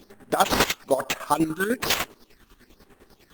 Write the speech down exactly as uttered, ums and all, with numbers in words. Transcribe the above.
dass Gott handelt